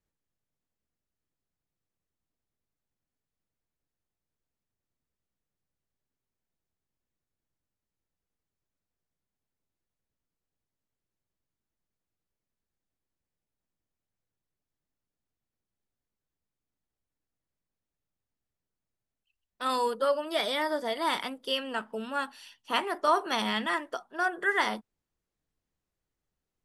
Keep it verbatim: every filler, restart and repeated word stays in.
Ừ, tôi cũng vậy á, tôi thấy là ăn kem là cũng ờ, khá là tốt mà nó ăn tốt, nó rất là